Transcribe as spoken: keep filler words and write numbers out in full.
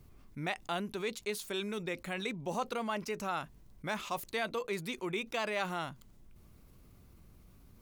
ਮੈਂ ਅੰਤ ਵਿੱਚ ਇਸ ਫ਼ਿਲਮ ਨੂੰ ਦੇਖਣ ਲਈ ਬਹੁਤ ਰੋਮਾਂਚਿਤ ਹਾਂ! ਮੈਂ ਹਫ਼ਤਿਆਂ ਤੋਂ ਇਸ ਦੀ ਉਡੀਕ ਕਰ ਰਿਹਾ ਹਾਂ।